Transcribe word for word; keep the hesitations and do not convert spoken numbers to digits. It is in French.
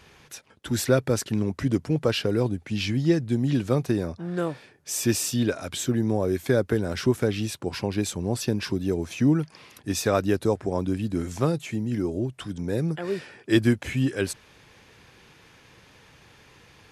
Tout cela parce qu'ils n'ont plus de pompe à chaleur depuis juillet deux mille vingt et un. Non. Cécile, absolument, avait fait appel à un chauffagiste pour changer son ancienne chaudière au fioul et ses radiateurs pour un devis de vingt-huit mille euros tout de même. Ah oui. Et depuis, elle